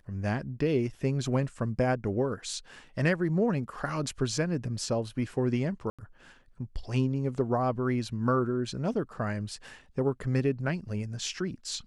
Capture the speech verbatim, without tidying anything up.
From that day, things went from bad to worse, and every morning crowds presented themselves before the emperor, complaining of the robberies, murders, and other crimes that were committed nightly in the streets.